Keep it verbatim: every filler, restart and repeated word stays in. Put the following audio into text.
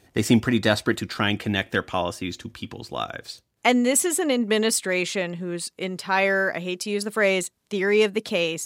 They seem pretty desperate to try and connect their policies to people's lives. And this is an administration whose entire, I hate to use the phrase, theory of the case